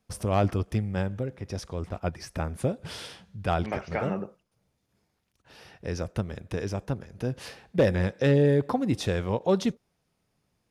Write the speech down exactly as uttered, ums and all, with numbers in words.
nostro altro team member che ci ascolta a distanza dal Canada. Canada. Esattamente, esattamente. Bene, eh, come dicevo, oggi